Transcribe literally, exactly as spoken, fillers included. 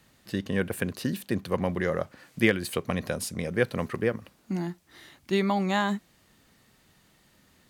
Politiken gör definitivt inte vad man borde göra. Delvis för att man inte ens är medveten om problemen. Nej. Det är ju många